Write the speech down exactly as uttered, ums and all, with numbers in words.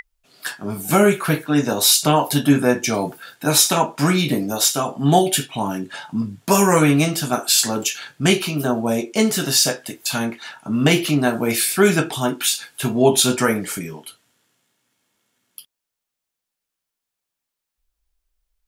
And very quickly they'll start to do their job. They'll start breeding, they'll start multiplying and burrowing into that sludge, making their way into the septic tank and making their way through the pipes towards the drain field.